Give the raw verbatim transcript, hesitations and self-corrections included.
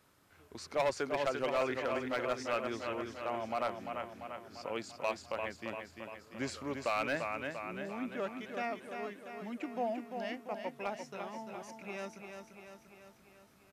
Os carros sem deixar de jogar lixo ali, mas graças a Deus hoje tá uma maravilha. Só espaço pra gente desfrutar, né? Muito, aqui tá foi muito bom, né? Pra população, as crianças.